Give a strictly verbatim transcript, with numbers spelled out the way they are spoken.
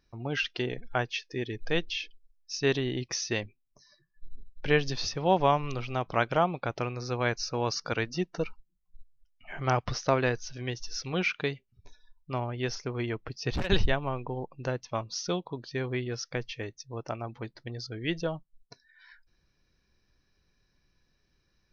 мышки а четыре Tech серии икс семь. Прежде всего вам нужна программа, которая называется Oscar Editor. Она поставляется вместе с мышкой, но если вы ее потеряли, я могу дать вам ссылку, где вы ее скачаете. Вот она будет внизу видео.